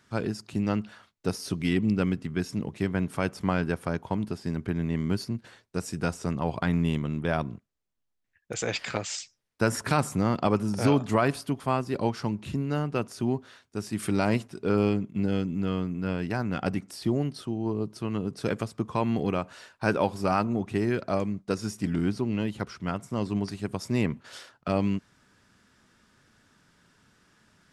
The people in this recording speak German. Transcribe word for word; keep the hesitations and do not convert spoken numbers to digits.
ist, Kindern das zu geben, damit die wissen, okay, wenn falls mal der Fall kommt, dass sie eine Pille nehmen müssen, dass sie das dann auch einnehmen werden. Das ist echt krass. Das ist krass, ne? Aber das, so Ja. drivest du quasi auch schon Kinder dazu, dass sie vielleicht eine äh, ne, ne, ne, ja, ne Addiktion zu, zu, ne, zu etwas bekommen oder halt auch sagen, okay, ähm, das ist die Lösung, ne? Ich habe Schmerzen, also muss ich etwas nehmen. Ähm,